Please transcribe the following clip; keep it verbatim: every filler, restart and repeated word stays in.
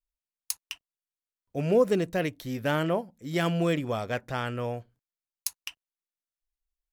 Ũmũthĩ nĩ tarĩki ithano ya mweri wa gatano.